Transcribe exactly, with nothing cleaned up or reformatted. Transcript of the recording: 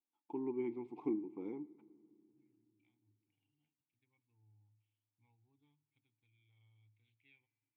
كله بيهجم في كله، فاهم. دي برضو موجودة حتة التشجيع.